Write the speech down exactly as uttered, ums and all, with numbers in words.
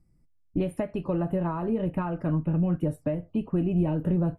Gli effetti collaterali ricalcano per molti aspetti quelli di altri vaccini.